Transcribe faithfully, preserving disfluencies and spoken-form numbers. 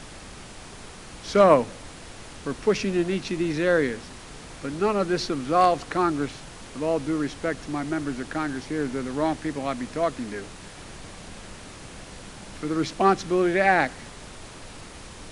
So, we're pushing in each of these areas. But none of this absolves Congress, with all due respect to my members of Congress here, they're the wrong people I'd be talking to, for the responsibility to act.